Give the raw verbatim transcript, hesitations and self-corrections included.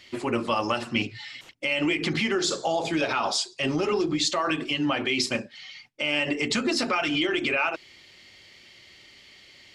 would have uh, left me. And we had computers all through the house. And literally we started in my basement. And it took us about a year to get out of